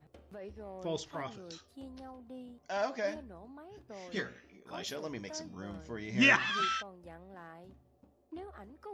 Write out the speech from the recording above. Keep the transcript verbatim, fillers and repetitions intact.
Vậy rồi, false prophet. Chia nhau đi. Uh, okay. Nổ máy rồi. Here, Elisha, let me make some room for you here. Yeah. Còn dặn lại, nếu ảnh có